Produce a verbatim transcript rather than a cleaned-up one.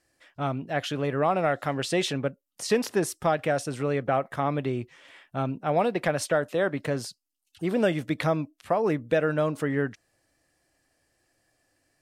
um, actually later on in our conversation. But since this podcast is really about comedy, um, I wanted to kind of start there, because even though you've become probably better known for your